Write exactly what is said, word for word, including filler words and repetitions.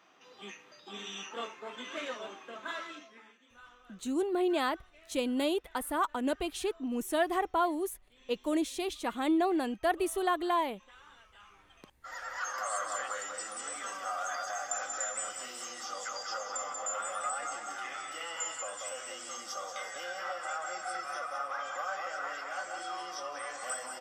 जून महिन्यात चेन्नईत असा अनपेक्षित मुसळधार पाऊस एकोणीसशे शहाण्णव नंतर दिसू लागलाय.